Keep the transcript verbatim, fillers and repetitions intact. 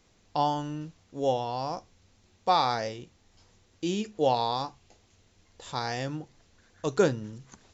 on 我 by 一我 time again